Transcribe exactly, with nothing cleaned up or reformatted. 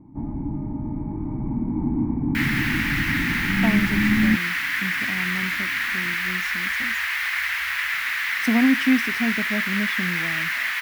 find its way into our mental pool resources. So when we choose to take that recognition away,